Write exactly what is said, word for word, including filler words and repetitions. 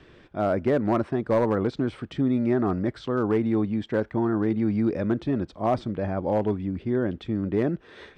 Uh, again, want to thank all of our listeners for tuning in on Mixlr, Radio U Strathcona, Radio U Edmonton. It's awesome to have all of you here and tuned in.